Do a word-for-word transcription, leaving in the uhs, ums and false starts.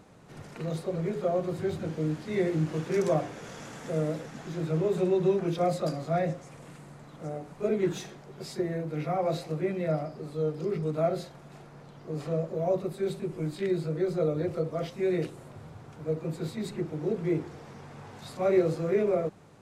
za ustanovitev avtocestne policije in potreba, že zelo, zelo dolgo časa nazaj. Prvič se je država Slovenija z družbo Dars v avtocestni policiji zavezala leta dva tisoč štiri v koncesijski pogodbi. Stvar je ozorela.